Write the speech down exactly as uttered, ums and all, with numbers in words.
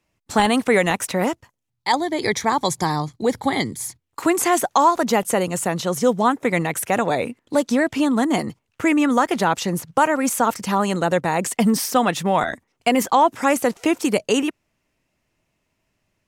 Planning for your next trip? Elevate your travel style with Quince. Quince has all the jet-setting essentials you'll want for your next getaway, like European linen, premium luggage options, buttery soft Italian leather bags, and so much more. And is all priced at fifty to eighty